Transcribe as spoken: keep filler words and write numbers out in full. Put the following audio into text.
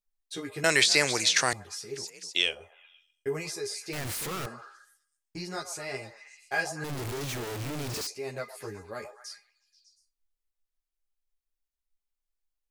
so we can understand what he's trying to say to us. Yeah. But when he says stand firm, he's not saying, as an individual, you need to stand up for your rights.